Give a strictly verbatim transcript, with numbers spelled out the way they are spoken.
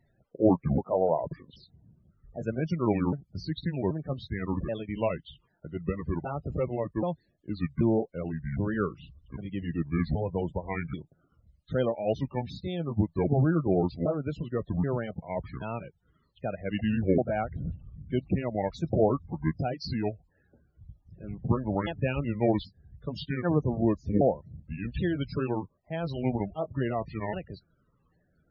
or two color options. As I mentioned earlier, the sixteen eleven comes standard with L E D lights. A good benefit about the Featherlike Duo is a dual L E D rears. It's going to give you a good visual of those behind you. The trailer also comes standard with double rear doors. However, this one's got the rear ramp option on it. It's got a heavy-duty holdback, good cam lock support for good tight seal, and bring the ramp down. You'll notice it comes standard with a wood floor. The interior of the trailer has an aluminum upgrade option on it.